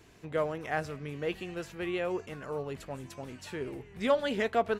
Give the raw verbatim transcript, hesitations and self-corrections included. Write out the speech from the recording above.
going as of me making this video in early twenty twenty-two. The only hiccup in